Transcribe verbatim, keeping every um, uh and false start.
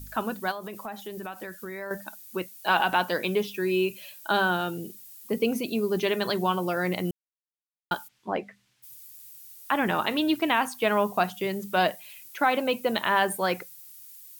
come with relevant questions about their career, with uh, about their industry, um, the things that you legitimately want to learn, and not, like, I don't know. I mean, you can ask general questions, but try to make them as like